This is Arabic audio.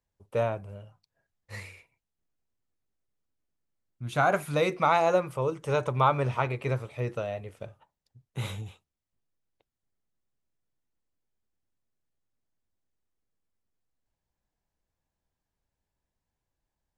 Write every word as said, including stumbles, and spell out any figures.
بتاع ده. مش عارف، لقيت معاه قلم فقلت لا، طب ما اعمل حاجة كده في الحيطة يعني ف